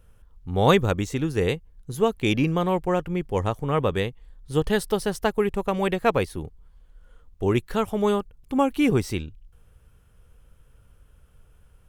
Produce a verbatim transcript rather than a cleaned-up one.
মই ভাবিছিলো যে যোৱা কেইদিনমানৰ পৰা তুমি পঢ়া-শুনাৰ বাবে যথেষ্ট চেষ্টা কৰি থকা মই দেখা পাইছো। পৰীক্ষাৰ সময়ত তোমাৰ কি হৈছিল?